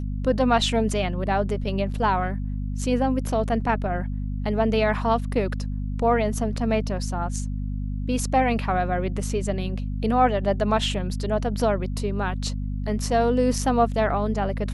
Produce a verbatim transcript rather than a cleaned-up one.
Put the mushrooms in without dipping in flour, season with salt and pepper, and when they are half cooked, pour in some tomato sauce. Be sparing, however, with the seasoning, in order that the mushrooms do not absorb it too much, and so lose some of their own delicate